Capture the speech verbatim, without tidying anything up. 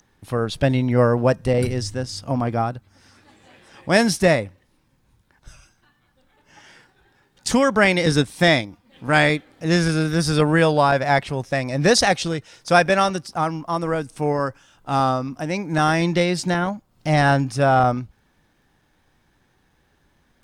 for spending your, what day is this? Oh, my God. Wednesday. Tour brain is a thing, right? This is a, this is a real live actual thing. And this actually, so I've been on the on, on the road for, um, I think, nine days now. And... Um,